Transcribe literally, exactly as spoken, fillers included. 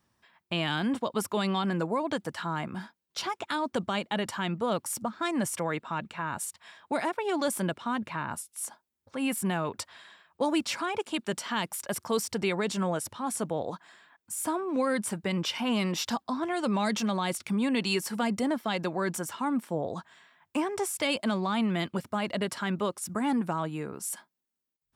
and what was going on in the world at the time, check out the Bite at a Time Books Behind the Story podcast, wherever you listen to podcasts. Please note, while we try to keep the text as close to the original as possible, some words have been changed to honor the marginalized communities who've identified the words as harmful, and to stay in alignment with Bite at a Time Books' brand values.